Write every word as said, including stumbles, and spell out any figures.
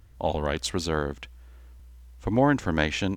All rights reserved. For more information